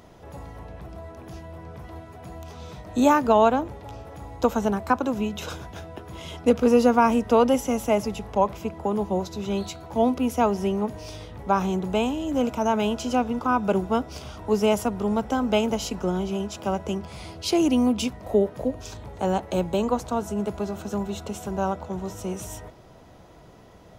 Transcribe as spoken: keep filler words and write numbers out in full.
E agora, tô fazendo a capa do vídeo. Depois eu já varri todo esse excesso de pó que ficou no rosto, gente, com um pincelzinho, varrendo bem delicadamente. Já vim com a bruma. Usei essa bruma também da Xiglan, gente, que ela tem cheirinho de coco. Ela é bem gostosinha. Depois eu vou fazer um vídeo testando ela com vocês.